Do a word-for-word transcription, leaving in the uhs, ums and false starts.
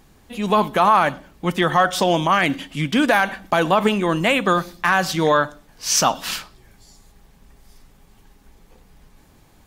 you love God with your heart, soul, and mind. You do that by loving your neighbor as yourself.